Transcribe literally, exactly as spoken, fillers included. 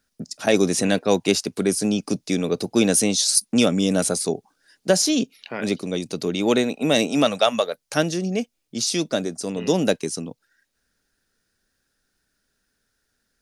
背後で背中を消してプレスに行くっていうのが得意な選手には見えなさそうだし、はい、藤井君が言った通り俺 今, 今のガンバが単純にねいっしゅうかんでそのどんだけその、